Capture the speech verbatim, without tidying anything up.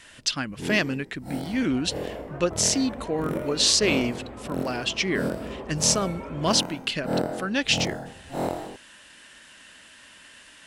time of famine it could be used, but seed corn was saved from last year, and some must be kept for next year.